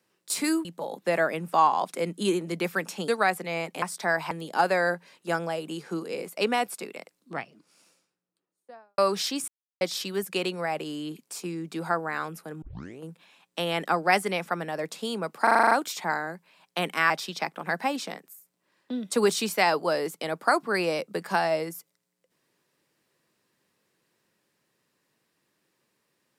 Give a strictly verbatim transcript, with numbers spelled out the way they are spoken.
two people that are involved in, in the different teams. The resident asked her and the other young lady who is a med student. Right. So she said she was getting ready to do her rounds one morning, and a resident from another team approached her and asked she checked on her patients, mm. to which she said was inappropriate because